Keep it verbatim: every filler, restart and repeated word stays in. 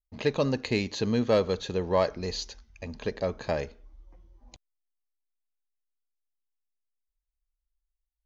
Click on the key to move over to the right list and click OK.